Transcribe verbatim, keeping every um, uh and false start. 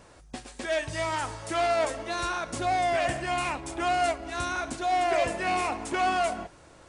Penyatu, penyatu, penyatu, penyatu, penyatu.